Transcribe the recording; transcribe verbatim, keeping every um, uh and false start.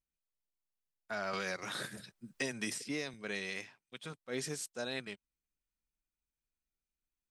A ver, en diciembre, muchos países están en